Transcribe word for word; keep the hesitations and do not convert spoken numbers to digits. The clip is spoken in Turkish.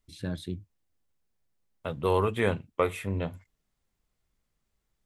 İstersin. Ha, doğru diyorsun. Bak şimdi.